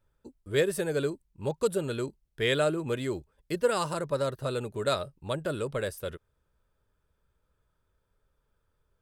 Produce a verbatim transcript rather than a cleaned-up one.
వేరుశెనగలు, మొక్కజొన్నలు, పేలాలు మరియు ఇతర ఆహార పదార్థాలను కూడా మంటల్లో పడేస్తారు.